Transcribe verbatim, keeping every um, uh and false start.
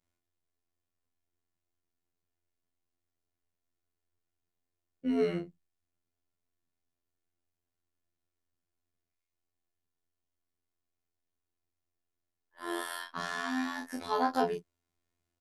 음, 아, 아, 그 바닷가 밑,